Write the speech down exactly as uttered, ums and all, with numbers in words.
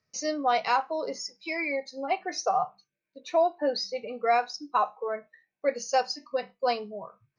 reason why Apple is superior to Microsoft, the troll posted and grabbed some popcorn for the subsequent flame war.